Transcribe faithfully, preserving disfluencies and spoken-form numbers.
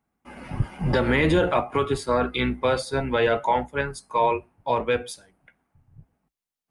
The major approaches are in person via conference call or website.